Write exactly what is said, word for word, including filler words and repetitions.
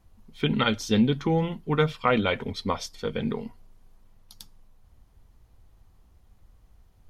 finden als Sendeturm oder Freileitungsmast Verwendung.